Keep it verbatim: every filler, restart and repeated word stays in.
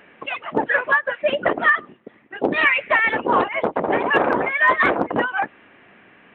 There was a piece of